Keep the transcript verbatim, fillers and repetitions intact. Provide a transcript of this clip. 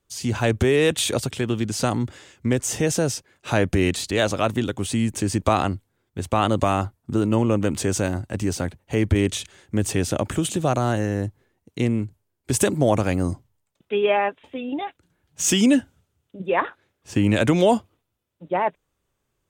sige hi bitch, og så klippede vi det sammen med Tessas hi bitch. Det er altså ret vildt at kunne sige til sit barn, hvis barnet bare ved nogenlunde, hvem Tessa er, at de har sagt hey bitch med Tessa. Og pludselig var der øh, en bestemt mor, der ringede. Det er Signe. Signe? Ja. Signe, er du mor? Ja.